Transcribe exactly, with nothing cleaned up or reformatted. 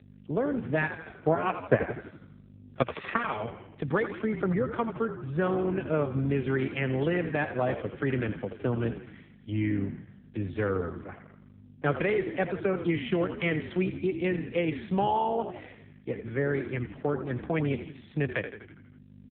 Learn that process of how to break free from your comfort zone of misery and live that life of freedom and fulfillment you deserve. Now, today's episode is short and sweet. It is a small yet very important and poignant snippet